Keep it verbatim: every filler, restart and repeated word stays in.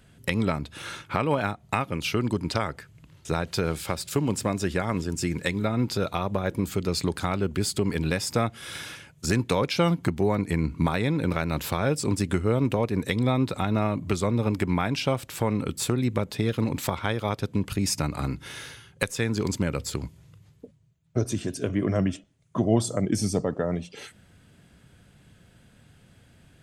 England. Hallo Herr Ahrens, schönen guten Tag. Seit äh, fast fünfundzwanzig Jahren sind Sie in England, äh, arbeiten für das lokale Bistum in Leicester, sind Deutscher, geboren in Mayen in Rheinland-Pfalz, und Sie gehören dort in England einer besonderen Gemeinschaft von zölibatären und verheirateten Priestern an. Erzählen Sie uns mehr dazu. Hört sich jetzt irgendwie unheimlich groß an, ist es aber gar nicht.